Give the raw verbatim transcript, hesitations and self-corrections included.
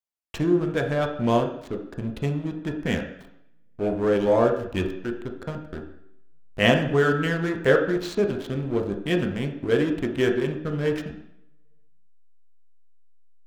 two and a half months of continued defense over a large district of country, and where nearly every citizen was an enemy ready to give information.